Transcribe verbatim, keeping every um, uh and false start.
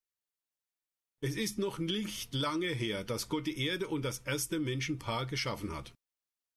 Es ist noch nicht lange her, dass Gott die Erde und das erste Menschenpaar geschaffen hat.